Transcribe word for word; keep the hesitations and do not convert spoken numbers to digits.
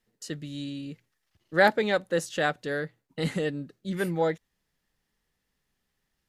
to be wrapping up this chapter and even more